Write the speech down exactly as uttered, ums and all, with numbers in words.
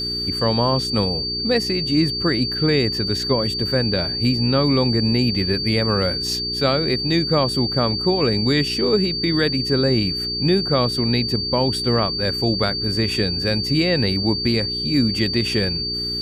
from Arsenal. The message is pretty clear to the Scottish defender. He's no longer needed at the Emirates. So if Newcastle come calling, we're sure he'd be ready to leave. Newcastle need to bolster up their fullback positions, and Tierney would be a huge addition.